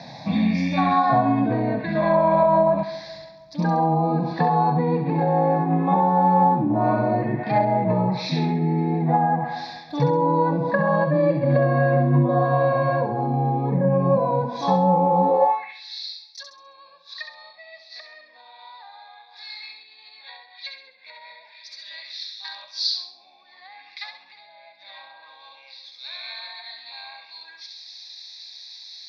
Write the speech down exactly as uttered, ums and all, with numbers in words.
i sande blad. Då ska vi glömma mörker och kyla. Då ska vi glömma oro och sorg. Då ska vi känna att livet blir bättre, att solen kan glädja oss, värna vår